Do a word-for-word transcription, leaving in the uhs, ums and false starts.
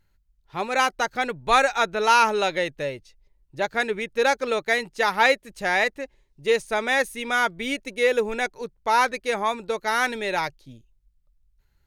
हमरा तखन बड़ अधलाह लगैत अछि जखन वितरक लोकनि चाहैत छथि जे समय सीमा बीत गेल हुनक उत्पादकेँ हम दोकानमे राखी।